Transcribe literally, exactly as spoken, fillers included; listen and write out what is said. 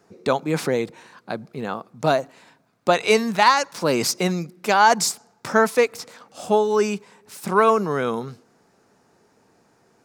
Don't be afraid. I, you know, but but in that place, in God's perfect, holy throne room,